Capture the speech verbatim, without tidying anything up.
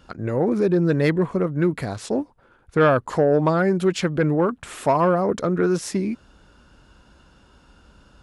know that in the neighborhood of Newcastle there are coal mines which have been worked far out under the sea?